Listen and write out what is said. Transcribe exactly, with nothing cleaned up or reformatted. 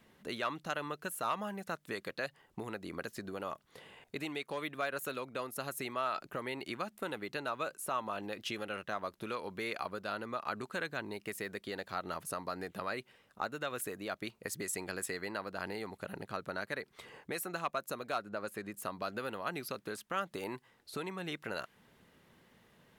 යම් තරමක සාමාන්‍ය තත්වයකට මුහුණ දීමට සිදුවනවා. ඉතින් මේ කොවිඩ් වෛරස ලොක්ඩවුන් සහ සීමා ක්‍රමෙන් ඉවත් වන විට නව සාමාන්‍ය ජීවන රටාවක් තුළ ඔබේ අවදානම අඩු කරගන්නේ කෙසේද කියන කාරණාව සම්බන්ධයෙන් තමයි අද දවසේදී අපි එස් බී එස් සිංහල සේවයෙන් අවධානය යොමු කරන්න කල්පනා කරේ. මේ සඳහා අපත් සමග අද දවසේදීත් සම්බන්ධ වෙනවා නිව් සවුත් වේල්ස් ප්‍රාන්තයෙන් සොනිමලී ප්‍රනාන්දු.